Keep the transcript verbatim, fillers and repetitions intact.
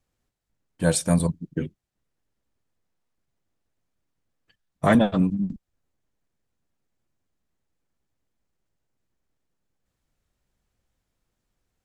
Gerçekten zor. Aynen.